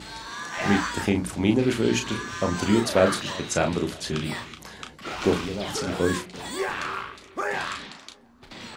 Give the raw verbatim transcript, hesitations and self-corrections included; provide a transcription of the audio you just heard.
mit dem Kind von meiner Schwester am dreiundzwanzigsten Dezember auf Zürich. Weihnachtseinkäufe.